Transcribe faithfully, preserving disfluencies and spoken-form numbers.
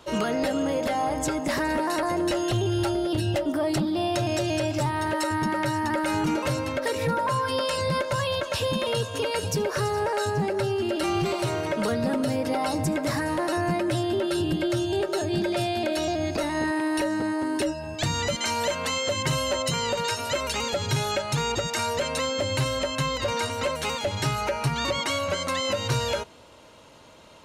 बलम राजधानी गइले राम रोइल बैठी के चुहानी बलम राजधानी गइले